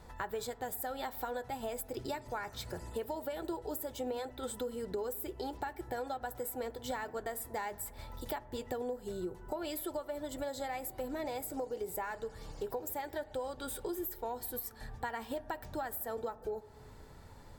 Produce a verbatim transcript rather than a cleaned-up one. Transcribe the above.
a vegetação e a fauna terrestre e aquática, revolvendo os sedimentos do Rio Doce e impactando o abastecimento de água das cidades que capitam no rio. Com isso, o governo de Minas Gerais permanece mobilizado e concentra todos os esforços para a repactuação do acordo